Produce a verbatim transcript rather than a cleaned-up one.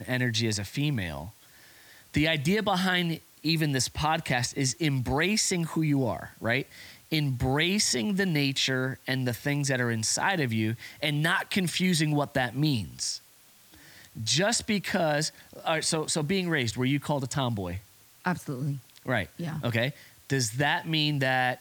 energy as a female. The idea behind even this podcast is embracing who you are, right? Embracing the nature and the things that are inside of you and not confusing what that means. Just because, all right, so so being raised, were you called a tomboy? Absolutely. Right. Yeah. Okay. Does that mean that